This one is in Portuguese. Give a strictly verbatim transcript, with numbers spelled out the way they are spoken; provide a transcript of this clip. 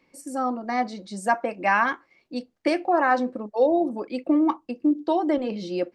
Precisando, né, de desapegar e ter coragem para o novo e com e com toda a energia.